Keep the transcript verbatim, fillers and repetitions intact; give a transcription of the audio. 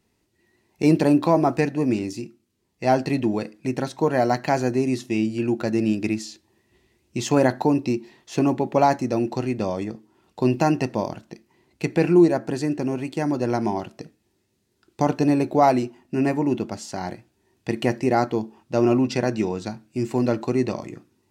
Entra in coma per due mesi e altri due li trascorre alla casa dei risvegli Luca De Nigris. I suoi racconti sono popolati da un corridoio con tante porte che per lui rappresentano il richiamo della morte, porte nelle quali non è voluto passare perché attirato da una luce radiosa in fondo al corridoio